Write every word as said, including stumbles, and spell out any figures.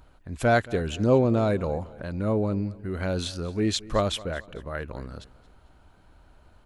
In fact, there is no one idle, and no one who has the least prospect of idleness.